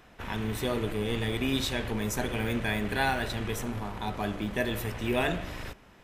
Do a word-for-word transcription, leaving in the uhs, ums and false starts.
anunciado lo que es la grilla, comenzar con la venta de entradas, ya empezamos a, a palpitar el festival.